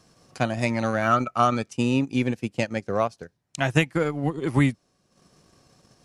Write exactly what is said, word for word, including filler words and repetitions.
kind of hanging around on the team, even if he can't make the roster. I think uh, if we